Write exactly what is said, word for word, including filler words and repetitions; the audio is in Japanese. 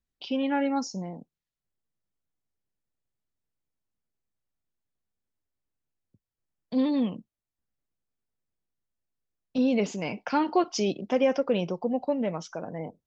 気になりますね。うん。いいですね。観光地、イタリア特にどこも混んでますからね。